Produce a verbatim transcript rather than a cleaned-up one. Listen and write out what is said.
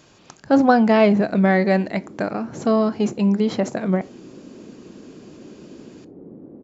Cause one guy is an American actor so his English has the Ameri~